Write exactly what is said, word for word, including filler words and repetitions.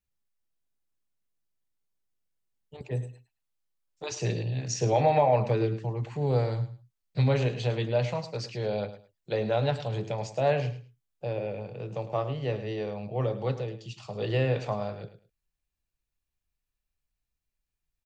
Ok. Ouais, c'est, c'est vraiment marrant le paddle. Pour le coup, euh, moi j'ai- j'avais de la chance parce que euh, l'année dernière, quand j'étais en stage euh, dans Paris, il y avait euh, en gros la boîte avec qui je travaillais. Enfin, euh,